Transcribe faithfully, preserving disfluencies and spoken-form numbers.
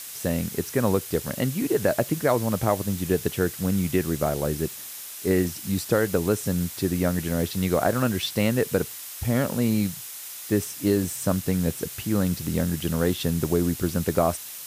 saying it's going to look different. And you did that. I think that was one of the powerful things you did at the church when you did revitalize it, is you started to listen to the younger generation. You go, I don't understand it, but apparently this is something that's appealing to the younger generation, the way we present the gospel.